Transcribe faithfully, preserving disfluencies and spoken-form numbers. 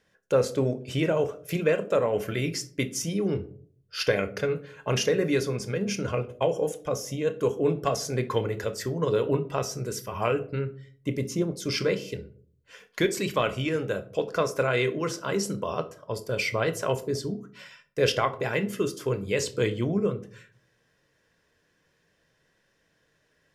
dass du hier auch viel Wert darauf legst, Beziehung stärken, anstelle wie es uns Menschen halt auch oft passiert, durch unpassende Kommunikation oder unpassendes Verhalten die Beziehung zu schwächen. Kürzlich war hier in der Podcast-Reihe Urs Eisenbart aus der Schweiz auf Besuch, der stark beeinflusst von Jesper Juhl und